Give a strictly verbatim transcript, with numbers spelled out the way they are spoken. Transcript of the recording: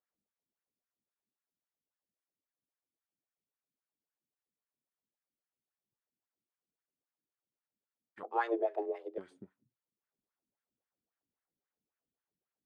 Aynı bedenden gidiyorsun.